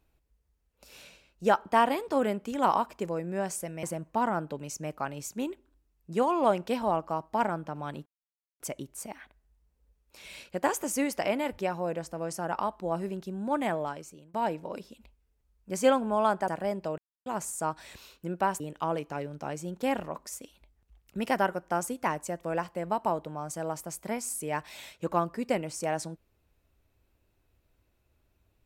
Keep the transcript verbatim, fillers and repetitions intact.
Ja tämä rentouden tila aktivoi myös sen, sen parantumismekanismin, jolloin keho alkaa parantamaan itse itseään. Ja tästä syystä energiahoidosta voi saada apua hyvinkin monenlaisiin vaivoihin. Ja silloin kun me ollaan tässä rentouden tilassa, niin me päästiin alitajuntaisiin kerroksiin. Mikä tarkoittaa sitä, että sieltä voi lähteä vapautumaan sellaista stressiä, joka on kytenyt siellä sun